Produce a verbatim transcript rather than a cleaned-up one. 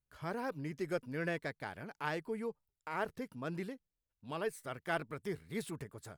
खराब नीतिगत निर्णयका कारण आएको यो आर्थिक मन्दीले मलाई सरकारप्रति रिस उठेको छ।